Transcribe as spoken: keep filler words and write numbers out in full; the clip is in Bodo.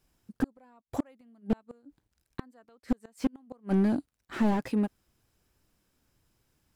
गोब्राब फरायदोंमोनब्लाबो आनजादाव थोजासे नम्बर मोननो हायाखैमोन।